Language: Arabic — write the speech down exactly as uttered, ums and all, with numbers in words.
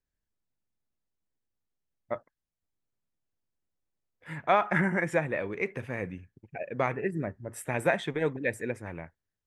اه. آه، سهل قوي، ايه التفاهه دي؟ بعد اذنك ما تستهزأش بيا وتجيب لي اسئله سهله.